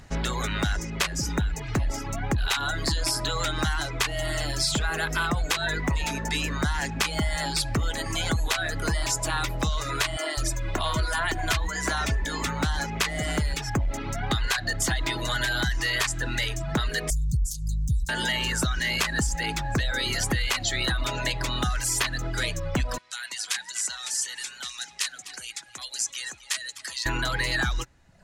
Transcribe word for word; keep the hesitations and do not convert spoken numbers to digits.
Doing my best, my best. I'm just doing my best. Try to outwork me, be my guest. Putting in work, less time for rest. All I know is I'm doing my best. I'm not the type you wanna underestimate. I'm the type of lanes on the interstate. Barriers to entry, I'ma make them all disintegrate. You can find these rappers all sitting on my dinner plate. Always getting better, cause you know that I would